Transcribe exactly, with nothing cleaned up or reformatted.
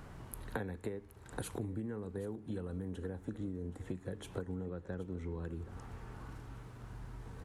En aquest, es combina la veu i elements gràfics identificats per un avatar d'usuari.